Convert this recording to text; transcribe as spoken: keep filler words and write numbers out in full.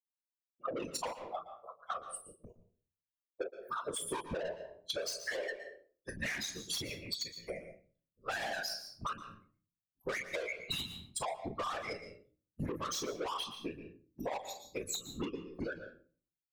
Let me talk about what college football. But college football just had the national championship game last Monday. Great game. Talked about it. University of Washington lost. It's really good.